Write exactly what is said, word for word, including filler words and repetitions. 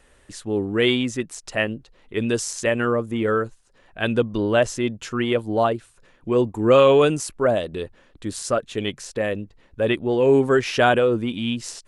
will raise its tent in the center of the earth, and the blessed tree of life will grow and spread to such an extent that it will overshadow the east